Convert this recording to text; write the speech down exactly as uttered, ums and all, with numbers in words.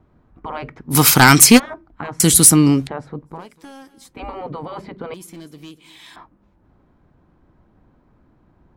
проект във Франция. Аз също съм част от проекта. Ще имам удоволствието наистина да ви